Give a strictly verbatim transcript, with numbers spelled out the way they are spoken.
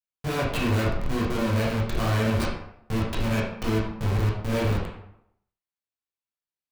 Not to have people many times who can't do or never.